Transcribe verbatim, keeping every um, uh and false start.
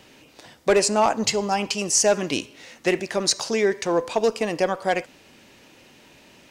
But it's not until nineteen seventy that it becomes clear to Republican and Democratic